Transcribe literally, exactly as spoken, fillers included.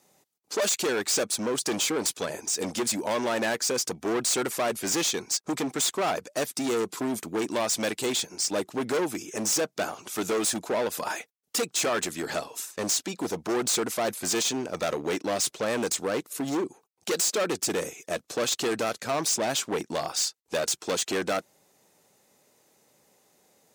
PlushCare accepts most insurance plans and gives you online access to board-certified physicians who can prescribe F D A-approved weight loss medications like Wegovy and Zepbound for those who qualify. Take charge of your health and speak with a board-certified physician about a weight loss plan that's right for you. Get started today at plushcare.com slash weight loss. That's plushcare dot com.